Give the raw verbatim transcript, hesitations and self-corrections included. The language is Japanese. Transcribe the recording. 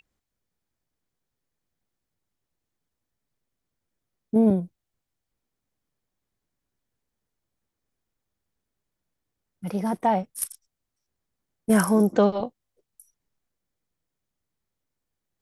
うん。ありがたい。いや、本当。